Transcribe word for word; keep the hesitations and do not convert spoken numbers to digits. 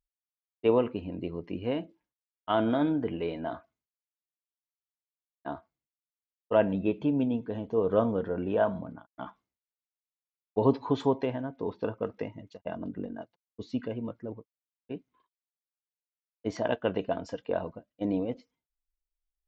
Table की हिंदी होती है आनंद लेना। थोड़ा निगेटिव मीनिंग कहें तो रंग रलिया मनाना। बहुत खुश होते हैं ना तो उस तरह करते हैं, चाहे आनंद लेना, तो खुशी का ही मतलब होता है। इशारा कर दे का आंसर क्या होगा। एनीवेज